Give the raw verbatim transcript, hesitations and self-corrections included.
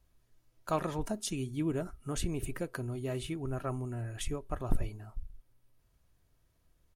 Que el resultat sigui lliure no significa que no hi hagi una remuneració per la feina.